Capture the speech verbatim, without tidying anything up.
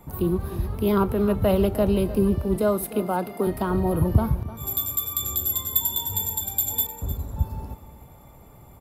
हूँ। तो यहाँ पे मैं पहले कर लेती हूँ पूजा, उसके बाद कोई काम और होगा।